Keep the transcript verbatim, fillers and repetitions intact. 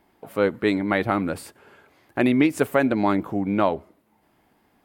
for being made homeless. And he meets a friend of mine called Noel.